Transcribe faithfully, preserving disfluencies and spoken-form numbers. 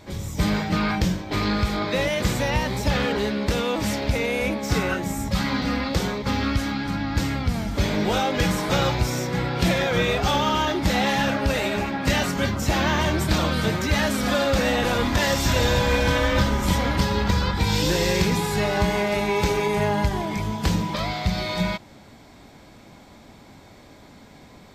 They said turning those pages. What makes folks carry on that way? Desperate times call for desperate measures. They say.